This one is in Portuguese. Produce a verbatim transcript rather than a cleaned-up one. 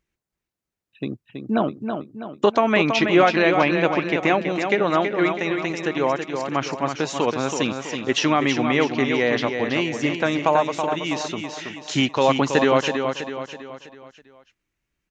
Sim, sim. Não, não, não. Totalmente. E eu agrego ainda, porque tem alguns, queira ou não, eu entendo que tem estereótipos que machucam as pessoas. Mas assim, eu tinha um amigo meu que ele é japonês e ele também falava sobre isso. Que coloca um estereótipo.